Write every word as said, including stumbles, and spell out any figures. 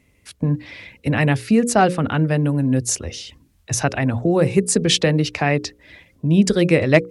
in einer Vielzahl von Anwendungen nützlich. Es hat eine hohe Hitzebeständigkeit, niedrige Elektro-